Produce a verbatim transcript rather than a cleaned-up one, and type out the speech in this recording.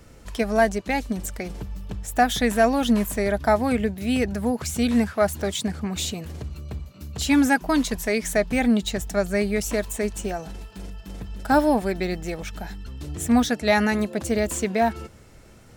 к Владе Пятницкой, ставшей заложницей роковой любви двух сильных восточных мужчин. Чем закончится их соперничество за ее сердце и тело? Кого выберет девушка? Сможет ли она не потерять себя?